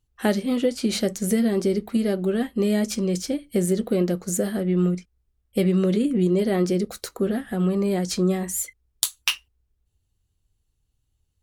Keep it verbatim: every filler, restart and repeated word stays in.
Hariho enjoki ishatu z'erangi erikwiragura n'eya kinekye ezirikwenda kuza aha bimuri. Ebimuri biine erangi erikutukura hamwe n'eya kinyaatsi.